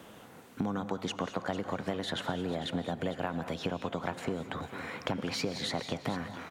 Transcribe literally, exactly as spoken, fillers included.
Μόνο από τις πορτοκαλί κορδέλες ασφαλείας με τα μπλε γράμματα γύρω από το γραφείο του, και αν πλησίαζες αρκετά,